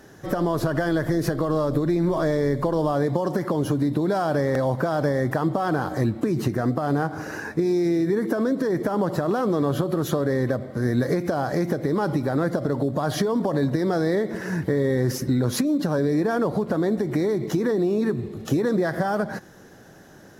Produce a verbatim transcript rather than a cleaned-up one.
Estamos acá en la agencia Córdoba Turismo, eh, Córdoba Deportes con su titular, eh, Oscar eh, Campana, el Pichi Campana, y directamente estábamos charlando nosotros sobre la, esta, esta temática, ¿no? Esta preocupación por el tema de eh, los hinchas de Belgrano justamente que quieren ir, quieren viajar.